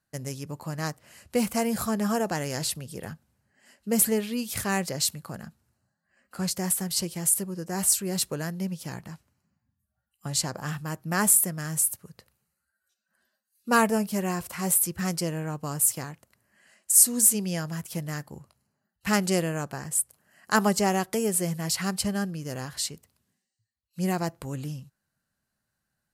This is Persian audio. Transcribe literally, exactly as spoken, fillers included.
زندگی بکند بهترین خانه ها را برایش میگیرم. مثل ریگ خرجش میکنم. کاش دستم شکسته بود و دست رویش بلند نمی کردم. آن شب احمد مست مست بود. مردان که رفت هستی پنجره را باز کرد. سوزی می آمد که نگو. پنجره را بست. اما جرقه ذهنش همچنان می درخشید. می رود بولینگ.